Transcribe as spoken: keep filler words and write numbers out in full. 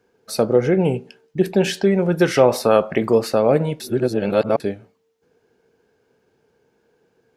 соображений Лихтенштейн воздержался при голосовании по резолюции.